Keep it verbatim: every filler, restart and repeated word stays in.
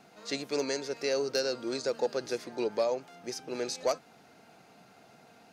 chegue pelo menos até a rodada dois da Copa Desafio Global, vença pelo menos quatro